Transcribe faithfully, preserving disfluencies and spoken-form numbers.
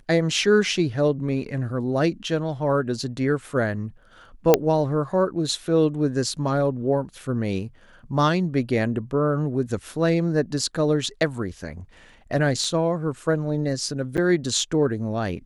I am sure she held me in her light, gentle heart as a dear friend, but while her heart was filled with this mild warmth for me, mine began to burn with the flame that discolors everything, and I saw her friendliness in a very distorting light.